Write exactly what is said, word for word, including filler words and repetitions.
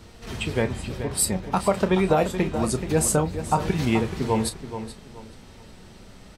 se tiverem cinco por cento. A quarta habilidade tem duas ampliação, a primeira que vamos